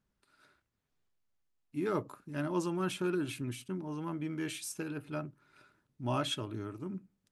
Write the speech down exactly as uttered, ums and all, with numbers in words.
Yok. Yani o zaman şöyle düşünmüştüm. O zaman bin beş yüz T L falan maaş alıyordum.